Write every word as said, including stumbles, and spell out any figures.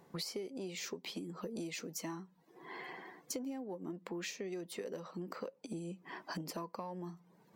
无限艺术品和艺术家。今天我们不是又觉得很可疑、很糟糕吗？